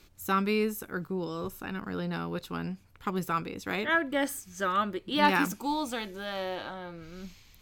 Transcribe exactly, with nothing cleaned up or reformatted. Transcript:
Zombies or ghouls? I don't really know which one. Probably zombies, right? I would guess zombie. Yeah, because yeah. ghouls are the um,